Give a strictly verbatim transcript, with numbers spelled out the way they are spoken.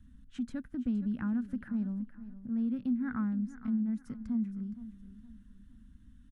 She took the baby out of the cradle, laid it in her arms, and nursed it tenderly.